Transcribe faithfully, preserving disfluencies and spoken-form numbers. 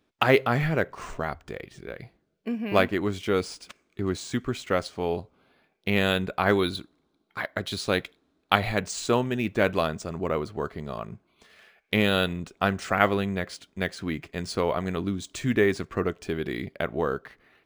I, I had a crap day today. Mm-hmm. Like, it was just, it was super stressful. And I was, I, I just like, I had so many deadlines on what I was working on. And I'm traveling next next week. And so I'm going to lose two days of productivity at work